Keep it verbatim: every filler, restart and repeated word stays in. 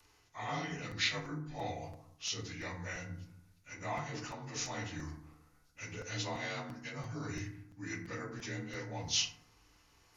"I am Shepherd Paul," said the young man, "and I have come to find you, and as I am in a hurry, we had better begin at once."